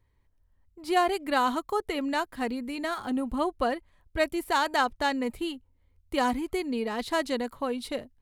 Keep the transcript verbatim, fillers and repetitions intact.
જ્યારે ગ્રાહકો તેમના ખરીદીના અનુભવ પર પ્રતિસાદ આપતા નથી, ત્યારે તે નિરાશાજનક હોય છે.